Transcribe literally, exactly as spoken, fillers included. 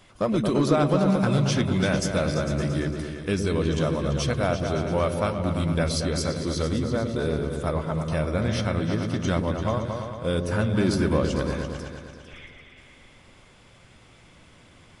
خانم دکتر اوضاع احوالمون الان چگونه است در زمینه ازدواج جوانان؟ چقدر موفق بودیم در سیاست‌گذاری و فراهم کردن شرایطی که جوانها تن به ازدواج بدهند؟